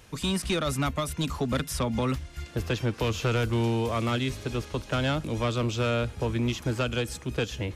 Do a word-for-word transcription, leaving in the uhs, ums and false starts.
Chiński oraz napastnik Hubert Sobol. Jesteśmy po szeregu analiz tego spotkania. Uważam, że powinniśmy zagrać skuteczniej.